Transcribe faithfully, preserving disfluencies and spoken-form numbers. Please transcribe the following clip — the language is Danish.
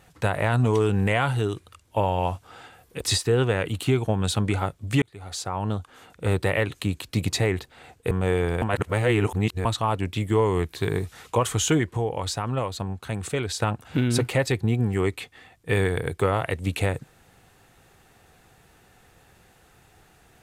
Der er noget nærhed og tilstedevær i kirkerummet, som vi har virkelig har savnet, da alt gik digitalt. Her i Danmarks Radio, de gjorde jo et øh, godt forsøg på at samle os omkring fællessang, mm. så kan teknikken jo ikke øh, gøre, at vi kan